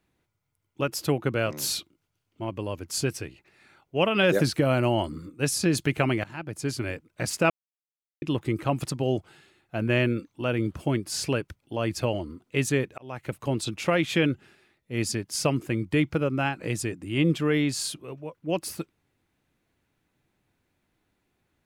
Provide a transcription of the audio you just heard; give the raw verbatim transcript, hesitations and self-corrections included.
Let's talk about mm. my beloved city. What on earth yep. is going on? This is becoming a habit, isn't it? Established, looking comfortable, and then letting points slip late on. Is it a lack of concentration? Is it something deeper than that? Is it the injuries? What, what's the...